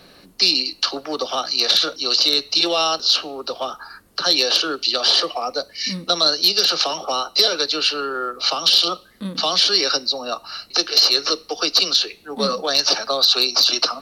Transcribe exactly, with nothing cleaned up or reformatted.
地徒步的话，也是有些低洼处的话，它也是比较湿滑的。嗯、那么一个是防滑，第二个就是防湿，防湿也很重要。这个鞋子不会进水，如果万一踩到水水塘